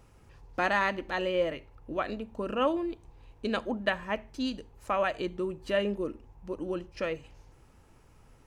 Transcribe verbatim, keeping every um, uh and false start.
Baradi ɓaleere waɗndi ko rawni ina udda hattiiɗo fawa e dow jaygol boɗuwol coy.